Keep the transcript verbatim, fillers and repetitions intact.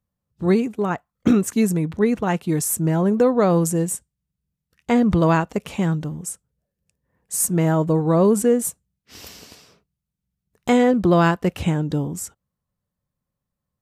Breathe like, excuse me, breathe like you're smelling the roses and blow out the candles. Smell the roses and blow out the candles.